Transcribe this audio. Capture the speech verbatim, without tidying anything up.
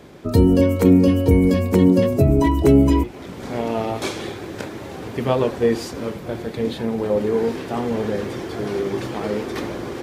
Uh, develop this application, will you download it to try it?